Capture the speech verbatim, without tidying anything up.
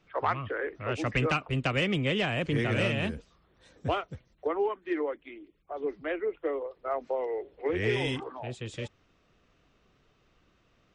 s'ho avança, eh? Però això pinta, pinta bé, Minguella, eh? Pinta sí, bé, eh? Home, quan ho vam dir-ho aquí? Fa dos mesos que anàvem pel col·legi o no? Sí, sí, sí.